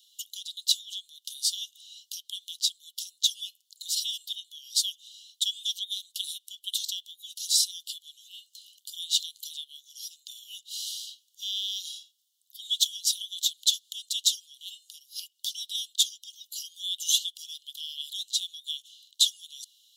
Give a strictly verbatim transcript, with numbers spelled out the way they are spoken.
까지는 채우지 못해서 답변받지 못한 정원 그 사연들을 모아서 전문가들과 함께 해법도 찾아보고 다시 생각해보는 그런 시간까지 요구를 하는데요. 어, 국민청원 새로 고침 첫 번째 청원은 바로 악플에 대한 처벌을 강화해 주시기 바랍니다. 이런 제목의 청원이었습니다.